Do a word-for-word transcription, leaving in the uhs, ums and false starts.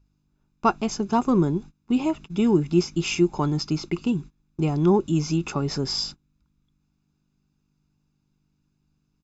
But as a government, we have to deal with this issue. Honestly speaking, there are no easy choices.